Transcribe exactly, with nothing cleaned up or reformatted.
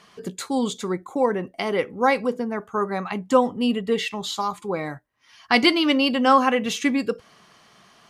the tools to record and edit right within their program. I don't need additional software. I didn't even need to know how to distribute the